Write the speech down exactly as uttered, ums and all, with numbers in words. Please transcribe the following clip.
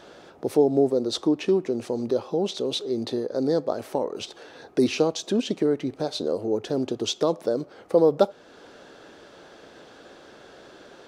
Before moving the school children from their hostels into a nearby forest, they shot two security personnel who attempted to stop them from abducting.